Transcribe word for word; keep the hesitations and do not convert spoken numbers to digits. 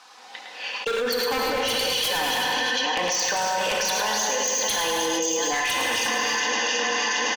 It was published in China and strongly expresses Chinese nationalism.